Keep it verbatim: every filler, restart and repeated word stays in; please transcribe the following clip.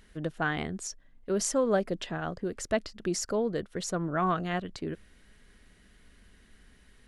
of defiance. It was so like a child who expected to be scolded for some wrong attitude.